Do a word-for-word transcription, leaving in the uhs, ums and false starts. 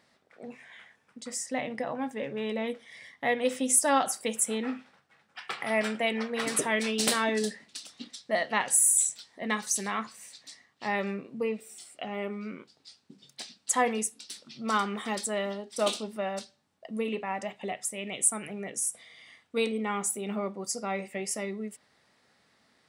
just let him get on with it, really. Um, if he starts fitting, um, then me and Tony know that that's enough's enough. Um, with um, Tony's mum had a dog with a really bad epilepsy, and it's something that's really nasty and horrible to go through. So we've